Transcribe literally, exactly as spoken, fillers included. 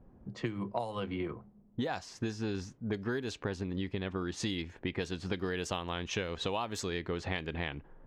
to all of you. Yes, this is the greatest present that you can ever receive because it's the greatest online show. So obviously it goes hand in hand.